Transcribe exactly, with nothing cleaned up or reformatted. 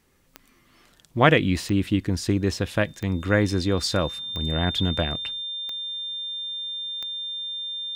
Why don't you see if you can see this effect in grazers yourself when you're out and about?